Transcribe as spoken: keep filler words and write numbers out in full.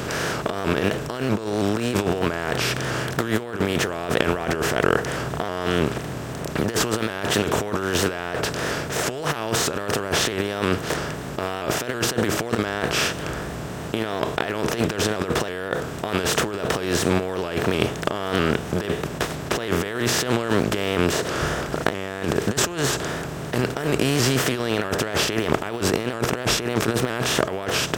Um, an unbelievable match. Grigor Dimitrov and Roger Federer. Um, this was a match in the quarters that full house at Arthur Ashe Stadium. Uh, Federer said before the match, you know, I don't think there's another player on this tour that plays more like me. Um, they play very similar games, and this was an uneasy feeling in Arthur Ashe Stadium. I was in Arthur Ashe Stadium for this match. I watched